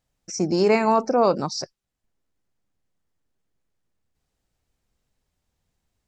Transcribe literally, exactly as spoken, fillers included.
Decidir en otro, no sé.